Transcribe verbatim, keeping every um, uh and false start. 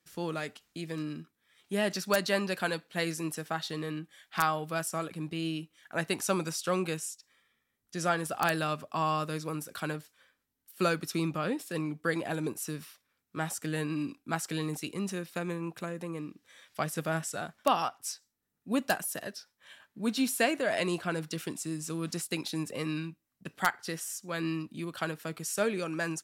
before, like even, yeah, just where gender kind of plays into fashion and how versatile it can be. And I think some of the strongest designers that I love are those ones that kind of flow between both and bring elements of masculine masculinity into feminine clothing and vice versa. But with that said, would you say there are any kind of differences or distinctions in the practice when you were kind of focused solely on men's